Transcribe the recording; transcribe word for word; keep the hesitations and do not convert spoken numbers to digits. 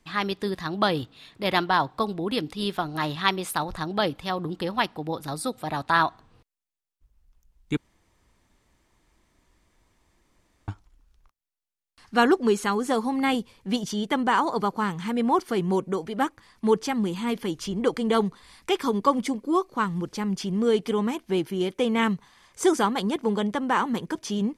hai mươi tư tháng bảy để đảm bảo công bố điểm thi vào ngày hai mươi sáu tháng bảy theo đúng kế hoạch của Bộ Giáo dục và Đào tạo. Vào lúc mười sáu giờ hôm nay, vị trí tâm bão ở vào khoảng hai mươi mốt phẩy một độ Vĩ Bắc, một trăm mười hai phẩy chín độ Kinh Đông, cách Hồng Kông, Trung Quốc khoảng một trăm chín mươi ki lô mét về phía Tây Nam. Sức gió mạnh nhất vùng gần tâm bão mạnh cấp chín,